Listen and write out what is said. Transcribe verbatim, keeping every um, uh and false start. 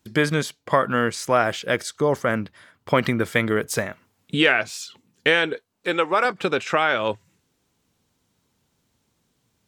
business partner slash ex-girlfriend pointing the finger at Sam. Yes. And in the run-up to the trial,